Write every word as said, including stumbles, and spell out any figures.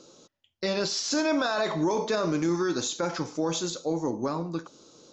In a cinematic rope-down maneuver, the Special Forces overwhelmed the